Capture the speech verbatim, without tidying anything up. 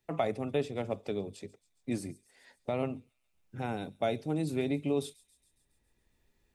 পাইথনটাই শেখা সব থেকে উচিত, ইজি। কারণ হ্যাঁ, পাইথন ইজ ভেরি ক্লোজ।